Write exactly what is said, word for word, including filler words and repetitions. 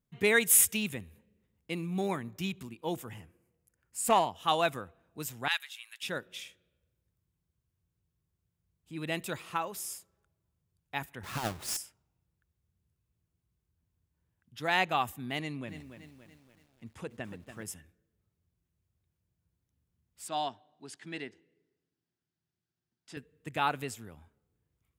buried Stephen and mourned deeply over him. Saul, however, was ravaging the church. He would enter house after house, drag off men and women, and put them in prison. Saul was committed to the God of Israel,